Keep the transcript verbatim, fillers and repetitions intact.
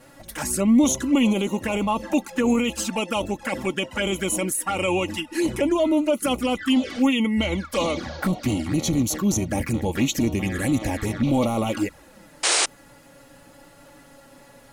ca să musc mâinile cu care mă apuc de urechi și mă dau cu capul de pereți de să-mi sară ochii, că nu am învățat la timp Win Mentor. Copii, ne cerem scuze, dar când poveștile devin realitate, morala e